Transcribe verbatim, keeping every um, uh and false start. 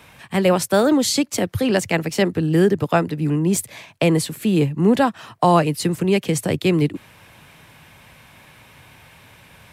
Han laver stadig musik. Til april og skal han for eksempel lede det berømte violinist Anne-Sophie Mutter og et symfoniorkester igennem et